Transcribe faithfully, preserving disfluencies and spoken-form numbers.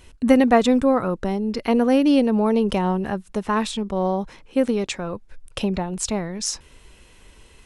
Then a bedroom door opened, and a lady in a morning gown of the fashionable heliotrope came downstairs.